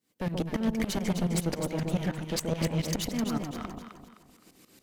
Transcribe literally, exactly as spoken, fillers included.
Pönkittävät kyseisen studion hierarkista järjestystä ja valtaa.